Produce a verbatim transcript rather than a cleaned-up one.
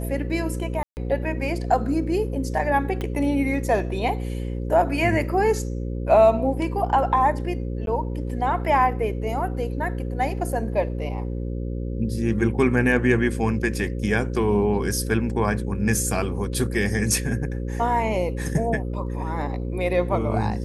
फिर भी उसके कैरेक्टर पे बेस्ड अभी भी इंस्टाग्राम पे कितनी रील चलती हैं। तो अब ये देखो इस मूवी को अब आज भी लोग कितना प्यार देते हैं और देखना कितना ही पसंद करते हैं। जी बिल्कुल, मैंने अभी अभी फोन पे चेक किया तो इस फिल्म को आज उन्नीस साल हो चुके हैं। ओ भगवान, मेरे भगवान।